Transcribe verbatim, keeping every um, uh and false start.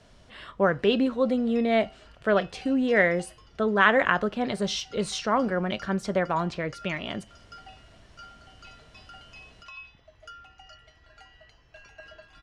or a baby holding unit for like two years, the latter applicant is, a, is stronger when it comes to their volunteer experience.